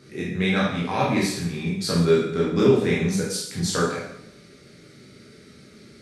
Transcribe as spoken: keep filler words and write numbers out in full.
it may not be obvious to me, some of the, the little things that can start to